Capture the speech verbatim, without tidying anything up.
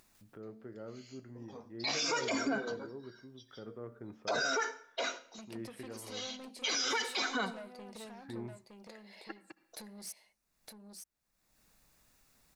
Então eu pegava e dormia. E aí já jogo, tudo, o cara tava cansado. E aí chegava lá. Sim.